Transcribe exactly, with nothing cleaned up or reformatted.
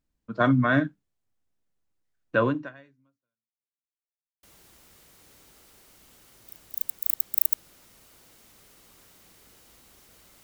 بتعامل معاه. لو انت عايز